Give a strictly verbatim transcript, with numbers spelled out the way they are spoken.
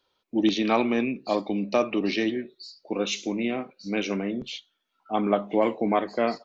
Originalment el comtat d'Urgell corresponia, més o menys, amb l'actual comarca